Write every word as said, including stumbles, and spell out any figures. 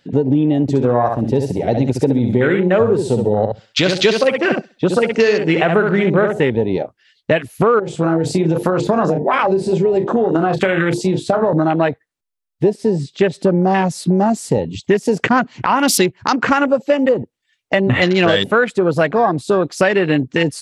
that lean into their authenticity. I think it's going to be very noticeable, just, just like the, just like the, the Evergreen birthday video. At first, when I received the first one, I was like, wow, this is really cool. And then I started to receive several, and then I'm like, this is just a mass message. This is kind honestly, I'm kind of offended. And, and you know, right. At first it was like, oh, I'm so excited. And it's